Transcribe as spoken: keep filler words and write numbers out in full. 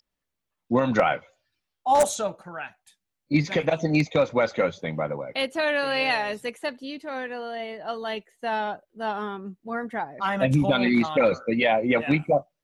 Worm Drive. Also correct. East Co- that's an East Coast, West Coast thing, by the way. It totally it is. is, except you totally uh, like the the um Worm Drive. I'm a and he's on the East Coast, but yeah, yeah, yeah. we got